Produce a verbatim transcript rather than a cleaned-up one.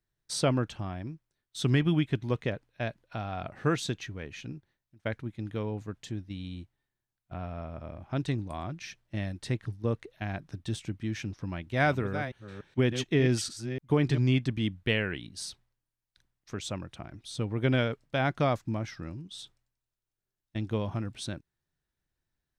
summertime. So maybe we could look at, at uh, her situation. In fact, we can go over to the uh, hunting lodge and take a look at the distribution for my gatherer, which is going to need to be berries for summertime. So we're going to back off mushrooms and go one hundred percent.